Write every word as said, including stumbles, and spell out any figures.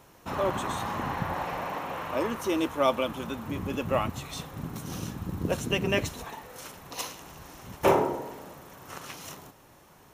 Focus. I don't see any problems with the, with the branches. Let's take the next one.